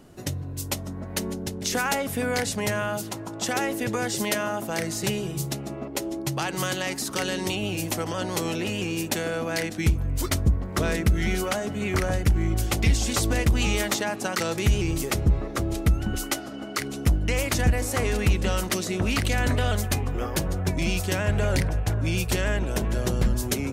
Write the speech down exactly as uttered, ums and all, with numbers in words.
Try if you rush me off, try if you brush me off, I see. Bad man like Skull and me from unruly, girl, why be? Why be, why be, why be? Disrespect we and shot a go be, yeah. They try to say we done, pussy we can done. No, we can done, we can done, done. We